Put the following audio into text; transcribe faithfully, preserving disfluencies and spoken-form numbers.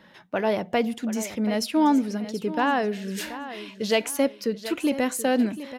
Bah, alors il y a pas du tout de discrimination, hein, ne vous inquiétez pas, heu, je je j'accepte toutes les personnes,